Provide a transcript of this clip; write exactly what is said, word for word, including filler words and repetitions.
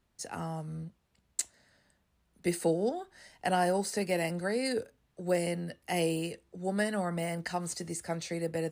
um, before. And I also get angry when a woman or a man comes to this country to better